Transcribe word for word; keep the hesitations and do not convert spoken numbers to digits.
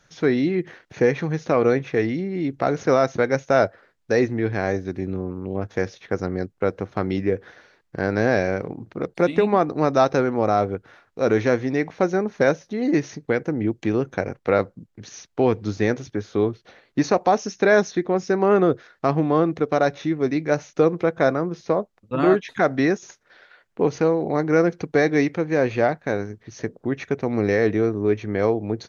isso aí, fecha um restaurante aí e paga, sei lá, você vai gastar dez mil reais ali no- numa festa de casamento pra tua família, é, né? Pra, pra ter uma, Sim, uma data memorável. Cara, eu já vi nego fazendo festa de cinquenta mil pila, cara, pra, pô, duzentas pessoas. E só passa estresse, fica uma semana arrumando preparativo ali, gastando pra caramba, só dor de exato. cabeça. Pô, isso é uma grana que tu pega aí pra viajar, cara, que você curte com a tua mulher ali, o lua de mel, muito